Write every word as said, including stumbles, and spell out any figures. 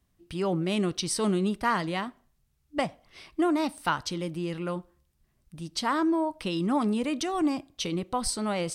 Più o meno ci sono in Italia? Beh, non è facile dirlo. Diciamo che in ogni regione ce ne possono essere